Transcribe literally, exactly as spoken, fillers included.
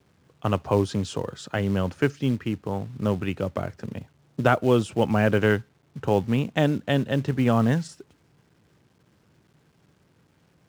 an opposing source. I emailed fifteen people. Nobody got back to me. That was what my editor told me. And, and, and to be honest,